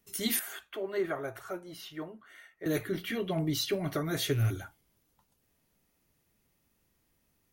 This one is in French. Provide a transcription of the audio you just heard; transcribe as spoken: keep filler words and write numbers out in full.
Collectif tourné vers la tradition et la culture d'ambition internationale.